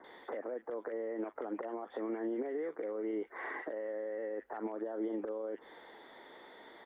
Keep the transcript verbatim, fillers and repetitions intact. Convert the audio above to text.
el reto que nos planteamos hace un año y medio, que hoy eh, estamos ya viendo